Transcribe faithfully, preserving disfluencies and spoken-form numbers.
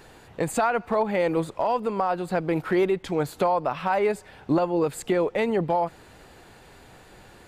Inside of Pro Handles, all of the modules have been created to install the highest level of skill in your ball.